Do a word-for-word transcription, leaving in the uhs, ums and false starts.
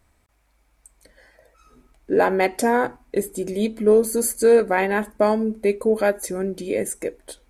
Lametta ist die liebloseste Weihnachtsbaumdekoration, die es gibt.